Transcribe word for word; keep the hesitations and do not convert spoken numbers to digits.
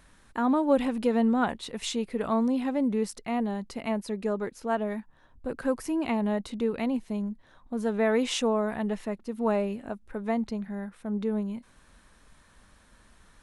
Alma would have given much if she could only have induced Anna to answer Gilbert's letter, but coaxing Anna to do anything was a very sure and effective way of preventing her from doing it.